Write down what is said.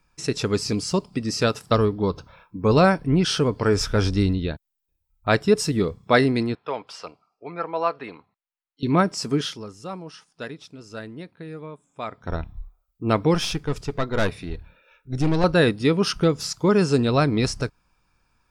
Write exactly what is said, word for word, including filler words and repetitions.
тысяча восемьсот пятьдесят второй год, была низшего происхождения. Отец ее по имени Томпсон умер молодым, и мать вышла замуж вторично за некоего Фаркера, наборщика в типографии, где молодая девушка вскоре заняла место